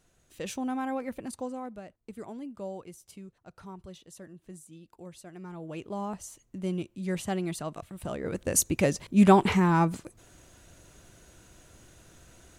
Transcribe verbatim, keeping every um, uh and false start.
beneficial no matter what your fitness goals are. But if your only goal is to accomplish a certain physique or a certain amount of weight loss, then you're setting yourself up for failure with this, because you don't have